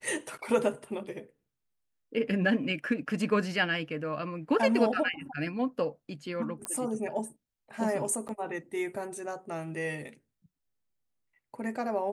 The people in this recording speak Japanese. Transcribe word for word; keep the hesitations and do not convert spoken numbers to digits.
ところだったので。え、えなんね、く、くじごじじゃないけど、あ、もうごじあ、ってことはもうほないですかね。もっと一応ろくじそうですね。とかお、はい、遅い。遅くまでっていう感じだったんで、これからは